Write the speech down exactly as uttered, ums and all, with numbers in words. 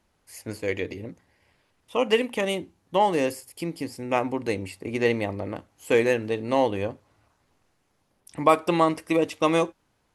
İsmini söylüyor diyelim. Sonra derim ki hani ne oluyor, siz kim kimsin, ben buradayım işte, giderim yanlarına söylerim, derim ne oluyor. Baktım mantıklı bir açıklama yok.